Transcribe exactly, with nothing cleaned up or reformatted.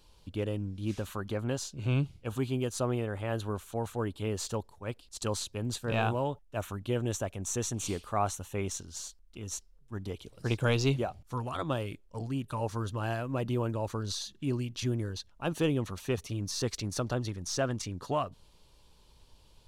you get in, you get the forgiveness. Mm-hmm. If we can get something in their hands where four forty K is still quick, still spins fairly yeah. low, that forgiveness, that consistency across the faces is ridiculous. Pretty crazy. Yeah. For a lot of my elite golfers, my my D one golfers, elite juniors, I'm fitting them for fifteen, sixteen, sometimes even seventeen club.